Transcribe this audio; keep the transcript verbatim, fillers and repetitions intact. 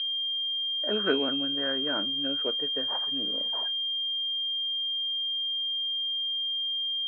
Everyone, when they are young, knows what their destiny is.